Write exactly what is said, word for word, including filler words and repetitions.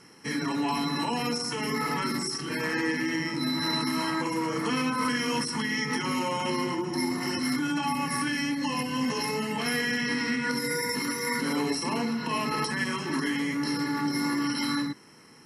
In a one horse open sleigh, o'er the fields we go, laughing all the way, bells on bobtail ring.